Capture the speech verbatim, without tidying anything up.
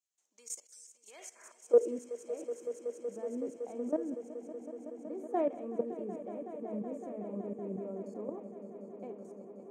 this x. Yes. So if x value angle, this side angle is x, then this side angle will be also x.